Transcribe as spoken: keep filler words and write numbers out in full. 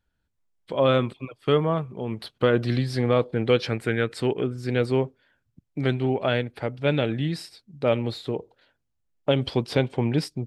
ähm, von der Firma. Und bei die Leasingraten in Deutschland sind ja so, sind ja so, wenn du einen Verbrenner liest, dann musst du ein Prozent vom Listenpreis